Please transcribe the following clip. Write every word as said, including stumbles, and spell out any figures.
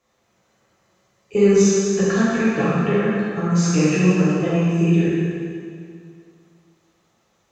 Is The Country Doctor on the schedule at any theatre?